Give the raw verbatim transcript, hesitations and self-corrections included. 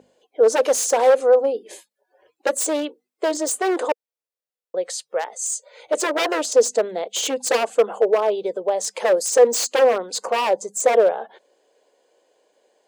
It was like a sigh of relief. But see, there's this thing called Express. It's a weather system that shoots off from Hawaii to the west coast, sends storms, clouds, et cetera.